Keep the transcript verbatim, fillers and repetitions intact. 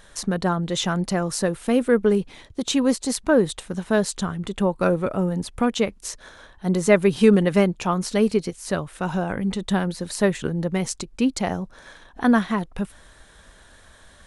Madame de Chantelle so favourably that she was disposed for the first time to talk over Owen's projects, and as every human event translated itself for her into terms of social and domestic detail, Anna had